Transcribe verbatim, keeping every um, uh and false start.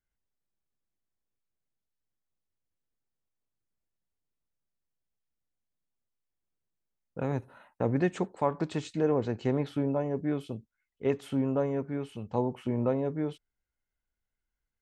Evet. Ya bir de çok farklı çeşitleri var. İşte kemik suyundan yapıyorsun. Et suyundan yapıyorsun. Tavuk suyundan yapıyorsun.